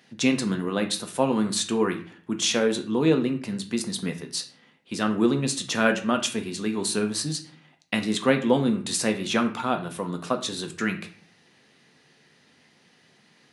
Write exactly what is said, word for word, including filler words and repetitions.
A gentleman relates the following story, which shows Lawyer Lincoln's business methods, his unwillingness to charge much for his legal services, and his great longing to save his young partner from the clutches of drink.